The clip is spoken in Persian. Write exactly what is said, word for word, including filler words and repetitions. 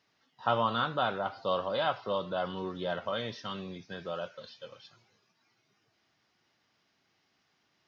توانند بر رفتارهای افراد در مرورگرهایشان نیز نظارت داشته باشند.